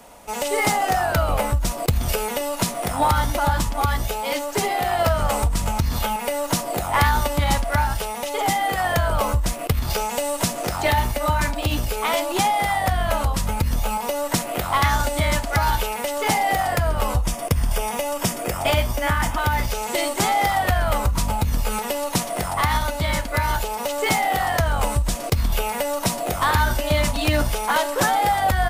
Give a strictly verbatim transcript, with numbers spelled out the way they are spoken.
two. One plus one is two. Algebra two. Just for me and you. Algebra two. It's not hard to do. Algebra two. I'll give you a clue.